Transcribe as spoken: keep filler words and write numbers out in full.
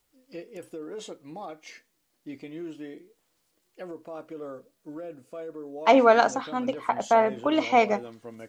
If there isn't much, you can use the ever popular red fiber wash. ايوه لا صح عندك حق فعلا بكل حاجه.